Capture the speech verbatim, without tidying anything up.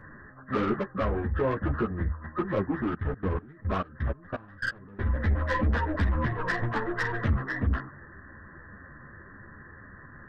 Để bắt đầu cho chương trình, kính mời quý vị theo dõi bài sấm ca sau đây.